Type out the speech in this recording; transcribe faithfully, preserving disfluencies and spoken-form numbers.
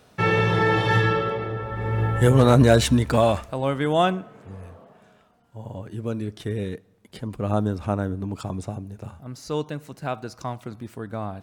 여러분 안녕하십니까? Hello everyone. 어, 이번 이렇게 캠프를 하면서 하나님 너무 감사합니다. I'm so thankful to have this conference before God.